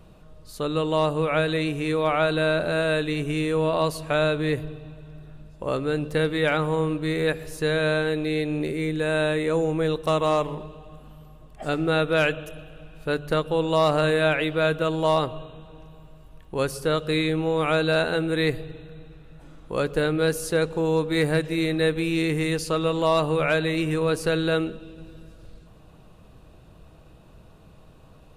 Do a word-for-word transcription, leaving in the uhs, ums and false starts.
صلى الله عليه وعلى آله وأصحابه ومن تبعهم بإحسان إلى يوم القرار. أما بعد، فاتقوا الله يا عباد الله، واستقيموا على أمره، وتمسكوا بهدي نبيه صلى الله عليه وسلم،